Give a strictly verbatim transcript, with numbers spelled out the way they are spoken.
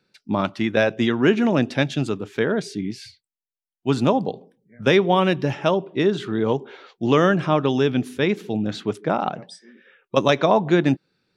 Monty, that the original intentions of the Pharisees was noble. Yeah. They wanted to help Israel learn how to live in faithfulness with God. Absolutely. But like all good intentions,